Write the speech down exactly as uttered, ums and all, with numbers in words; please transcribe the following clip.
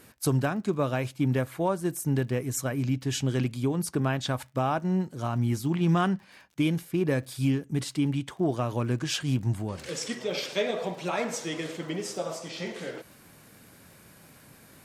Zum Dank überreicht ihm der Vorsitzende der israelitischen Religionsgemeinschaft Baden, Rami Suleiman, den Federkiel, mit dem die Tora-Rolle geschrieben wurde. Es gibt ja strenge Compliance-Regeln für Minister, was Geschenke